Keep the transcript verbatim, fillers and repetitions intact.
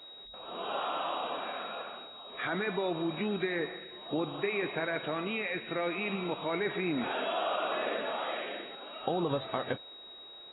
همه با وجود غده سرطانی اسرائیل مخالفیم. All of us are